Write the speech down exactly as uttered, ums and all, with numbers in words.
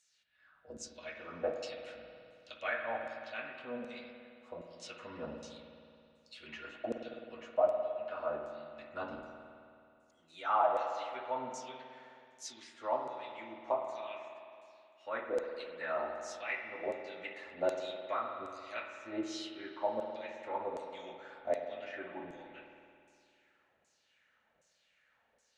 und zu weiteren Wettkämpfen. Dabei auch kleine Q und A von unserer Community. Ich wünsche euch gute und spannende Unterhaltung mit Nadine. Ja, herzlich willkommen zurück zu Stronger in You Podcast. Heute in der zweiten Runde mit Nadine Bank. Herzlich willkommen bei Stronger in You. Einen wunderschönen guten Morgen.